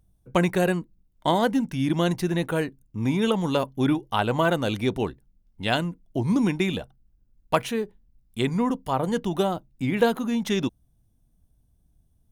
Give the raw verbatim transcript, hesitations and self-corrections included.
പണിക്കാരൻ ആദ്യം തീരുമാനിച്ചതിനേക്കാൾ നീളമുള്ള ഒരു അലമാര നൽകിയപ്പോൾ ഞാൻ ഒന്നും മിണ്ടിയില്ല, പക്ഷേ എന്നോട് പറഞ്ഞ തുക ഈടാക്കുകയും ചെയ്തു.